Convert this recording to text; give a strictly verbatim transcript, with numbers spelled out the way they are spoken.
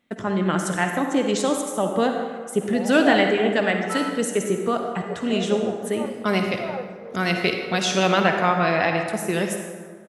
prendre mes mensurations. Il y a des choses qui sont pas... C'est plus dur dans l'intégrer comme habitude puisque c'est pas à tous les jours, tu sais. En effet. En effet. Moi, je suis vraiment d'accord avec toi. C'est vrai que